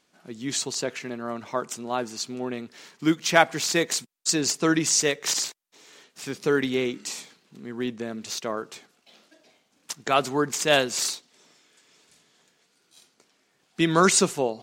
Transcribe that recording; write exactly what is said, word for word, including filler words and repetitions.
a useful section in our own hearts and lives this morning. Luke chapter six, verses thirty-six to thirty-eight. Let me read them to start. God's word says, "Be merciful